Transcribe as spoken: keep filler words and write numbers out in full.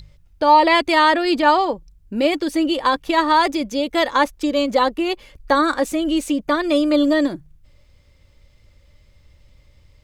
तौले त्यार होई जाओ! में तुसें गी आखेआ हा जे जेकर अस चिरें जाग्गे तां असें गी सीटां नेईं मिलङन।